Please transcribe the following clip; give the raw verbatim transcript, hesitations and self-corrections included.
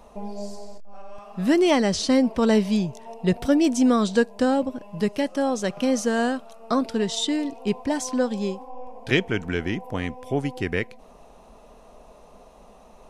Venez à la chaîne pour la vie, le premier dimanche d'octobre, de quatorze à quinze heures, entre le Chul et Place Laurier. w w w point provi québec